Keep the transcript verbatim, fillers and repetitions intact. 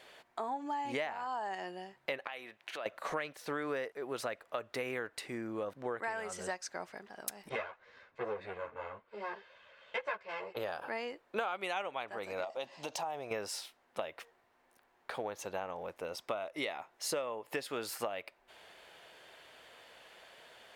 Oh my yeah. God. And I like cranked through it. It was like a day or two of working Riley's on Riley's his it. ex-girlfriend, by the way. Yeah, for those who don't know. Yeah. It's okay. Yeah. Right? No, I mean, I don't mind That's bringing okay. it up. It, the timing is like coincidental with this, but yeah. So this was like